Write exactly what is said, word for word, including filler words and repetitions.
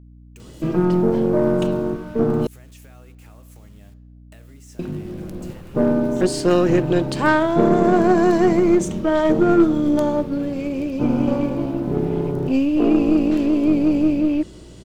French Valley, California, every Sunday at ten. We're so hypnotized by the lovely